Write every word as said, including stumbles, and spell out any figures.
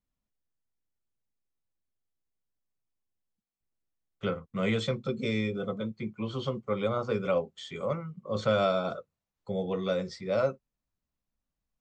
Claro, no, yo siento que de repente incluso son problemas de traducción, o sea, como por la densidad.